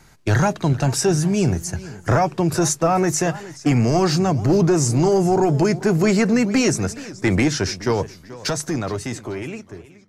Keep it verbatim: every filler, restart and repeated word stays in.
І раптом там все зміниться, раптом це станеться, і можна буде знову робити вигідний бізнес. Тим більше, що частина російської еліти